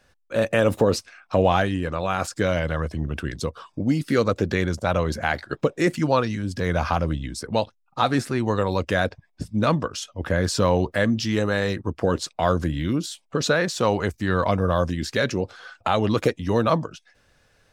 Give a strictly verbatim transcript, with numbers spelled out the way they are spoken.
and of course, Hawaii and Alaska and everything in between. So we feel that the data is not always accurate. But if you want to use data, how do we use it? Well, obviously, we're going to look at numbers. Okay, so M G M A reports R V Us per se. So if you're under an R V U schedule, I would look at your numbers.